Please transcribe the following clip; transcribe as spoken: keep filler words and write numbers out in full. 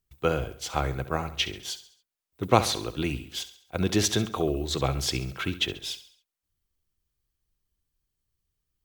birds high in the branches, the rustle of leaves, and the distant calls of unseen creatures.